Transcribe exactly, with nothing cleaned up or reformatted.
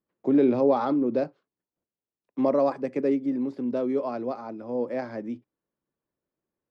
كل اللي هو عامله ده مرة واحدة كده ييجي الموسم ده ويُقع الوقعة اللي هو وقعها دي.